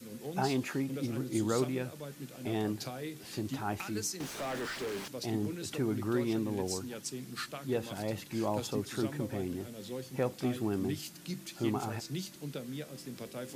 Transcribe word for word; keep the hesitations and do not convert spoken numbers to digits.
Iron Tree, Erodia, and Syntyche, and to agree in the Lord. Yes, I ask you also, true companion, help these women whom I